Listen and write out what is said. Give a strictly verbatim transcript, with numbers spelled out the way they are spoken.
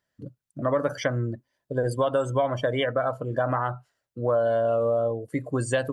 انا برضك عشان الاسبوع ده اسبوع مشاريع بقى في الجامعه و... وفي كويزات